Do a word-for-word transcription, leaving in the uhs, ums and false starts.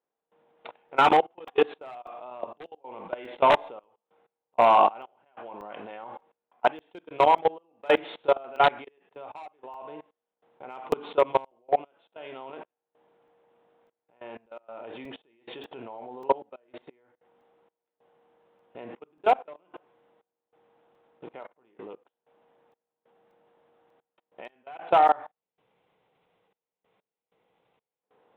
And I'm going to put this uh, uh, bull on a base also. Uh, I don't have one right now. I just took a normal little base uh, that I get at uh, Hobby Lobby, and I put some uh, walnut stain on it. And uh, as you can see, it's just a normal little base here. And put the duck on it. Look how pretty it looks. And that's our